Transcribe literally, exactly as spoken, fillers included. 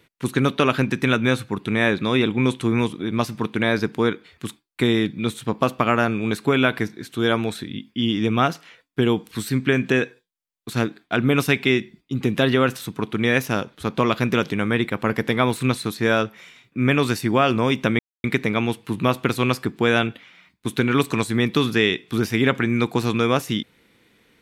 pues que no toda la gente tiene las mismas oportunidades, ¿no? Y algunos tuvimos más oportunidades de poder, pues que nuestros papás pagaran una escuela, que estudiáramos y, y demás, pero pues simplemente, o sea, al menos hay que intentar llevar estas oportunidades a, pues, a toda la gente de Latinoamérica para que tengamos una sociedad menos desigual, ¿no? Y también que tengamos pues más personas que puedan pues tener los conocimientos de, pues, de seguir aprendiendo cosas nuevas y